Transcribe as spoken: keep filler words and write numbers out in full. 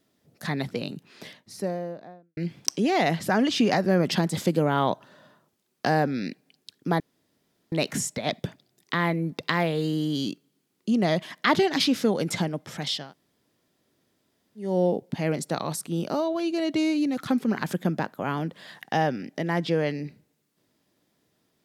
kind of thing. So um, yeah, so I'm literally at the moment trying to figure out um, my next step. And I, you know, I don't actually feel internal pressure. Your parents that are asking you, oh, what are you going to do? You know, come from an African background, um, a Nigerian